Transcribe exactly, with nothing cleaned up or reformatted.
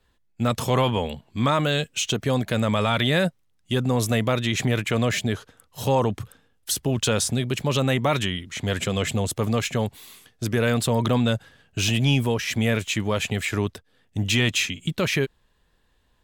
nad chorobą. Mamy szczepionkę na malarię, jedną z najbardziej śmiercionośnych chorób współczesnych, być może najbardziej śmiercionośną, z pewnością zbierającą ogromne żniwo śmierci właśnie wśród dzieci. I to się